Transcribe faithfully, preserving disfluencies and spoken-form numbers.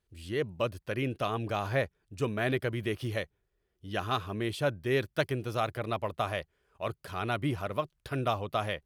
یہ بدترین طعام گاہ ہے جو میں نے کبھی دیکھی ہے۔ یہاں ہمیشہ دیر تک انتظار کرنا پڑتا ہے اور کھانا بھی ہر وقت ٹھنڈا ہوتا ہے۔